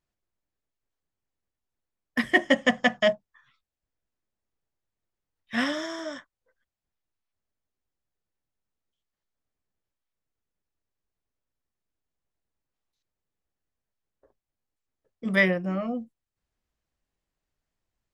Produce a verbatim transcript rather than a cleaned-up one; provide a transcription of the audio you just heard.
¡Ah! ¿Verdad?